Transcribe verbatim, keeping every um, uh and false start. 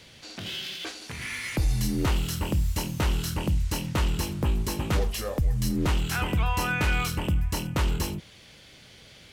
Watch out. I'm going up.